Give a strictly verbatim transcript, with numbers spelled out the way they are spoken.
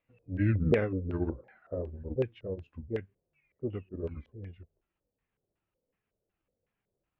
Maybe they would have a better chance to get to the pyramids in Egypt.